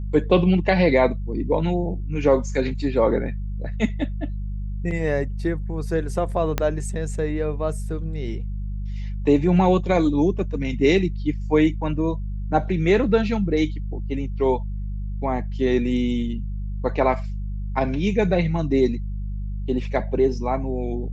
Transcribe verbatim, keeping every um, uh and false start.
Foi todo mundo carregado, pô. Igual no, nos jogos que a gente joga, né? Sim, é tipo, se ele só falou, dá licença aí, eu vou assumir. Teve uma outra luta também dele, que foi quando, na primeira Dungeon Break, pô, que ele entrou com aquele, com aquela amiga da irmã dele, que ele fica preso lá no,